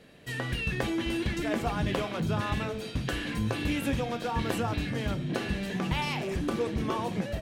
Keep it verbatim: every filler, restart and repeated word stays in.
Ich treffe eine junge Dame. Diese junge Dame sagt mir: Ey, guten Morgen.